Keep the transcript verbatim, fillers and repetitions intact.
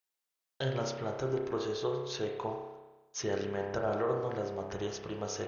En las plantas de proceso seco se alimentan al horno las materias primas secas.